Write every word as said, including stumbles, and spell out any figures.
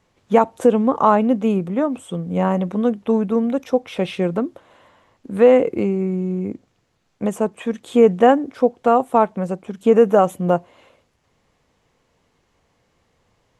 yaptırımı aynı değil, biliyor musun? Yani bunu duyduğumda çok şaşırdım ve e, mesela Türkiye'den çok daha farklı. Mesela Türkiye'de de aslında